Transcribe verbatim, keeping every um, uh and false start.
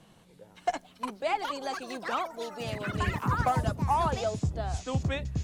You better be lucky you don't move in with me. I'll burn up all your stuff. Stupid.